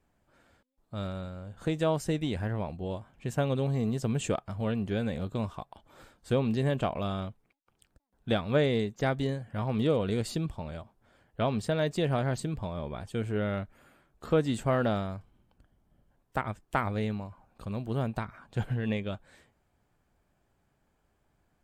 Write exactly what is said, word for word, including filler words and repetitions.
呃，黑胶 C D 还是网播，这三个东西你怎么选，或者你觉得哪个更好？所以我们今天找了两位嘉宾，然后我们又有了一个新朋友，然后我们先来介绍一下新朋友吧，就是科技圈的大大 V 吗？可能不算大，就是那个